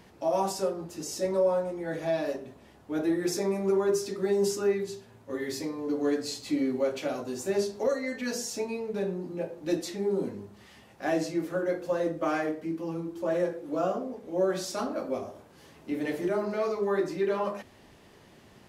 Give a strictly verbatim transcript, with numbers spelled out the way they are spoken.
awesome to sing along in your head, whether you're singing the words to Greensleeves, or you're singing the words to What Child Is This, or you're just singing the, the tune as you've heard it played by people who play it well or sung it well. Even if you don't know the words, you don't